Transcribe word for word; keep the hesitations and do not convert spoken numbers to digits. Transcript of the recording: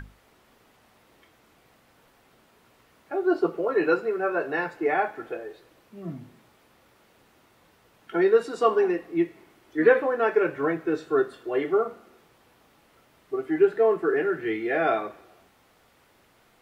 Kind of disappointed. It doesn't even have that nasty aftertaste. Hmm. I mean, this is something that you, you're definitely not going to drink this for its flavor. But if you're just going for energy, yeah.